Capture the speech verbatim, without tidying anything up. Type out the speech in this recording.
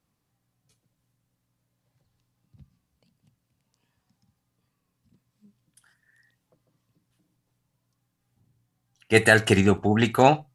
¿Qué tal, querido público?